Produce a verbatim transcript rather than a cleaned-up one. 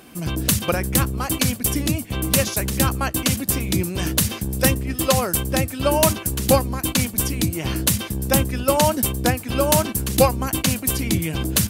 But I got my E B T, yes, I got my E B T. Thank you, Lord, thank you, Lord, for my E B T. Thank you, Lord, thank you, Lord, for my E B T.